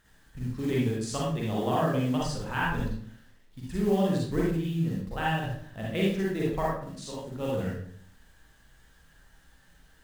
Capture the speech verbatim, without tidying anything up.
Concluding that something alarming must have happened, he threw on his brigandine and plaid and entered the apartments of the governor.